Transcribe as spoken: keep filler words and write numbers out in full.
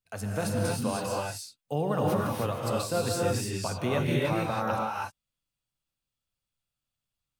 as investment advice or an offer of products or services by B N P Paribas.